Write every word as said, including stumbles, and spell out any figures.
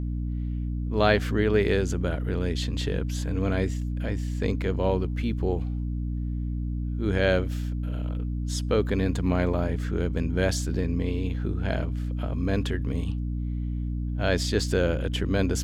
life really is about relationships. And when I th- I think of all the people who have uh, spoken into my life, who have invested in me, who have uh, mentored me, uh, it's just a, a tremendous